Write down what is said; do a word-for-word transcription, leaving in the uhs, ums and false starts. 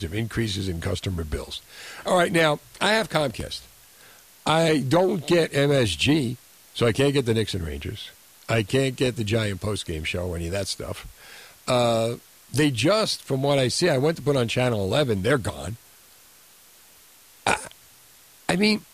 of increases in customer bills. All right, now, I have Comcast. I don't get M S G, so I can't get the Knicks and Rangers. I can't get the Giant postgame show or any of that stuff. Uh, they just, from what I see, I went to put on Channel eleven. They're gone. I, I mean,